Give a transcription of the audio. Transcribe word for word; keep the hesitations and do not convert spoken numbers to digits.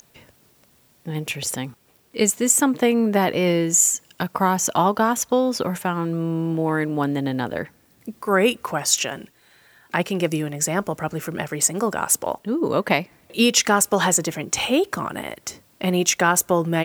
Interesting. Is this something that is across all Gospels or found more in one than another? Great question. I can give you an example probably from every single Gospel. Ooh, okay. Each Gospel has a different take on it, and each Gospel